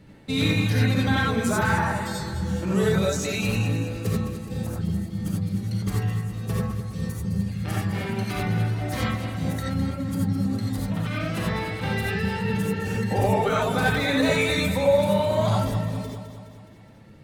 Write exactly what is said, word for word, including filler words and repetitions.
Drinking mountains high and rivers deep. Oh, well, back in eighty-four,